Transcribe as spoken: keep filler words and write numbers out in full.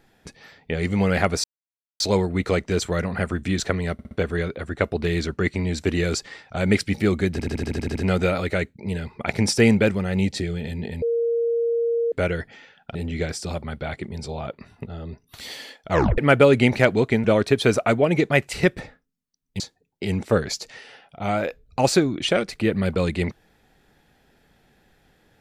You know, even when I have a slower week like this where I don't have reviews coming up every every couple of days or breaking news videos, uh, it makes me feel good to, to, to, to know that like I you know I can stay in bed when I need to and, and better. And you guys still have my back. It means a lot. Um, all right. My belly Game Cat Wilkin dollar tip says, I want to get my tip in first. Uh, also, shout out to Get My Belly Game